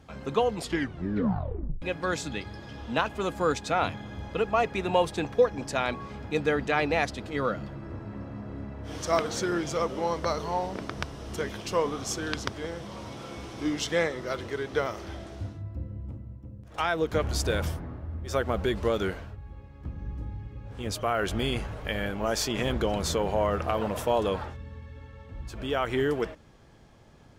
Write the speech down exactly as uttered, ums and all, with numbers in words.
The Golden State adversity, not for the first time, but it might be the most important time in their dynastic era. Tie the series up going back home, take control of the series again. Huge game, got to get it done. I look up to Steph. He's like my big brother. He inspires me, and when I see him going so hard, I want to follow. To be out here with